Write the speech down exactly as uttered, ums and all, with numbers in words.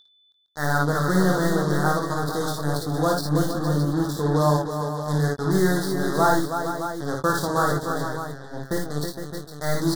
And I'm going to bring them in and we're going to have a conversation as to what's making them do so well in their careers, in their life, in their personal life, and fitness. And these